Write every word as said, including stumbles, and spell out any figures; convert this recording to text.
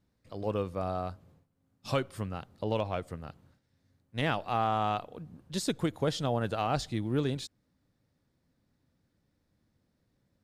a lot of uh, hope from that. A lot of hope from that. Now, uh, just a quick question I wanted to ask you. We're really interested.